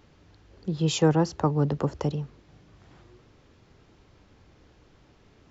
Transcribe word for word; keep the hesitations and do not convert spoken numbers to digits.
еще раз погоду повтори